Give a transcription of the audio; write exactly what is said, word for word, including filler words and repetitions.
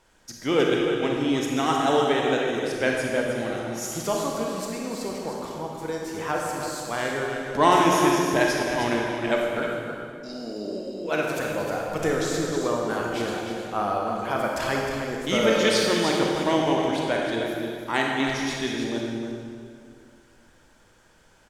He's good when he is not elevated at the expense of everyone else. He's also good. He's making him so much more confident. He has some swagger. Braun is his best opponent ever. Ooh, I'd have to think about that. But they are super well matched. Uh, when you have a tight, tight even just from like a promo perspective, I'm interested in